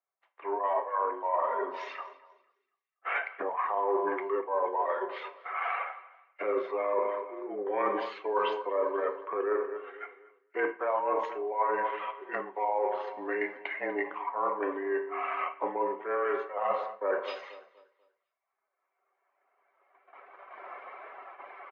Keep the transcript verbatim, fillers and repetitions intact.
throughout our lives. You know, how we live our lives. As uh, one source that I read put it, a balanced life involves maintaining harmony among various aspects